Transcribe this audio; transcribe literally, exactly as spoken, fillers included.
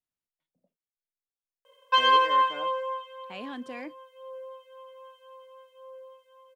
Hey, Erica. Hey, Hunter.